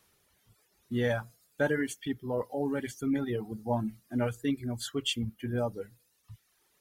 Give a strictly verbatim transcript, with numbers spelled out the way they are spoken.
Yeah, better if people are already familiar with one and are thinking of switching to the other.